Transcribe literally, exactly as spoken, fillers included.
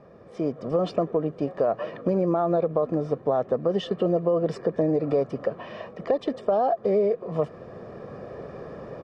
външна политика, минимална работна заплата, бъдещето на българската енергетика. Така че това е в